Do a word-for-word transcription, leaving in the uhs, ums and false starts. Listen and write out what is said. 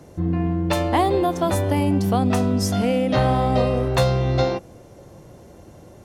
En dat was het eind van ons heelal.